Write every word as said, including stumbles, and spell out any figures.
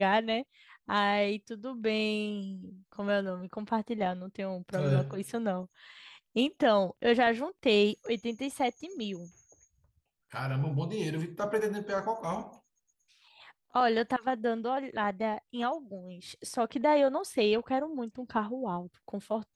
né? Aí tudo bem, como é o nome? Compartilhar, não tenho um problema com É. isso, não. Então, eu já juntei oitenta e sete mil. Caramba, um bom dinheiro. Eu vi que tu tá pretendendo pegar qual carro? Olha, eu tava dando olhada em alguns, só que daí eu não sei, eu quero muito um carro alto, confortável.